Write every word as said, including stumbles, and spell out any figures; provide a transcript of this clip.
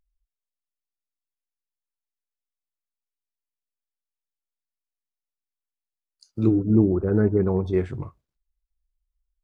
卤卤的那些东西是吗？